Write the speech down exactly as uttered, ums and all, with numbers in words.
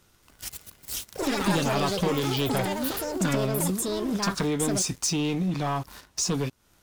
إذا على طول الجدار تقريبا ستين إلى سبعين